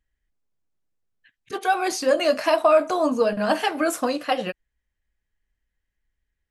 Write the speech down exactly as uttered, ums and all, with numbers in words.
就专门学那个开花儿动作，你知道吗？他也不是从一开始就